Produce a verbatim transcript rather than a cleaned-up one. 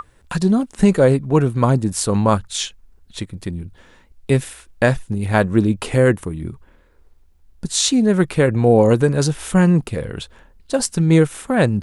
I do not think I would have minded so much," she continued, "if Ethne had really cared for you. But she never cared more than as a friend cares, just a mere friend,